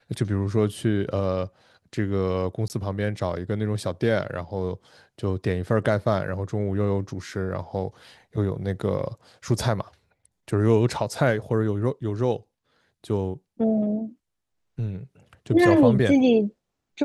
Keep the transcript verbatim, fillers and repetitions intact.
就比如说去呃这个公司旁边找一个那种小店，然后就点一份盖饭，然后中午又有主食，然后又有那个蔬菜嘛，就是又有炒菜或者有肉有肉，就嗯，嗯就比那你较方便。自己